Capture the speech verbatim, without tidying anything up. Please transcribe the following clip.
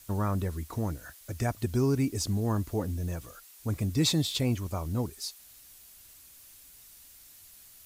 around every corner, adaptability is more important than ever. When conditions change without notice,